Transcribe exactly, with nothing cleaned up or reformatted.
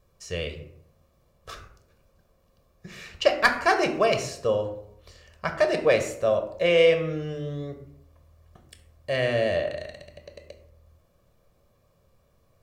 sei. Cioè, accade questo. Accade questo. E... Eh,